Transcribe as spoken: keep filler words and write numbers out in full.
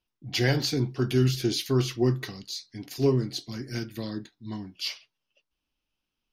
Jansen produced his first woodcuts, influenced by Edvard Munch.